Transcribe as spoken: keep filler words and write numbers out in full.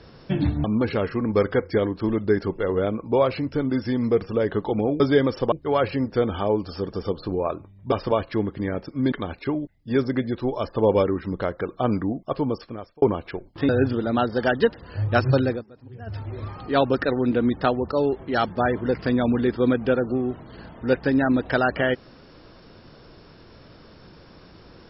አመሻሹን በርከት ያሉ ትውልደ ኢትዮጵያውያን በዋሽንግተን ዲሲ እምብርት ላይ ከቆመው እዚያ የመሰባ የዋሽንግተን ሐውልት ስር ተሰብስበዋል። በአስባቸው ምክንያት ምን ናቸው? የዝግጅቱ አስተባባሪዎች መካከል አንዱ አቶ መስፍን አስፋው ናቸው። ህዝብ ለማዘጋጀት ያስፈልገበት ምክንያት ያው በቅርቡ እንደሚታወቀው የአባይ ሁለተኛው ሙሌት በመደረጉ ሁለተኛ መከላከያ